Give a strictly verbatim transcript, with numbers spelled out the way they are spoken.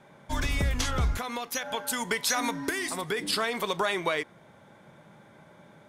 In Europe, come on tempo two, bitch, I'm a beast. I'm a big train full of brainwave.